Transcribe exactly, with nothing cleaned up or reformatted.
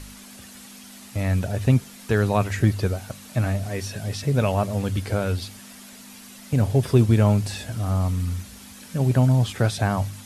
And I think there's a lot of truth to that. And I, I, I say that a lot only because, you know, hopefully we don't, um, you know, we don't all stress out